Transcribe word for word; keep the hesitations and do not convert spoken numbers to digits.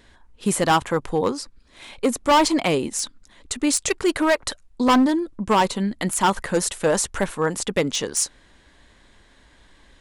he said after a pause. "It's Brighton A's. To be strictly correct, London, Brighton and South Coast First Preference debentures."